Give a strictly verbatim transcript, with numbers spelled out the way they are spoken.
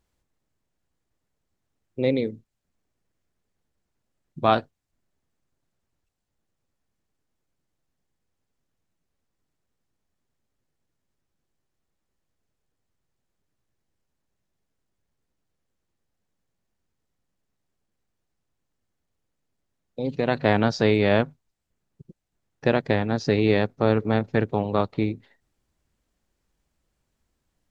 नहीं नहीं, बात। नहीं, तेरा कहना सही है। तेरा कहना सही है, पर मैं फिर कहूँगा कि